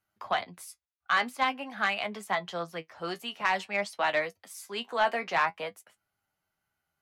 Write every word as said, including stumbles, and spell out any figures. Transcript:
Quince. I'm snagging high-end essentials like cozy cashmere sweaters, sleek leather jackets,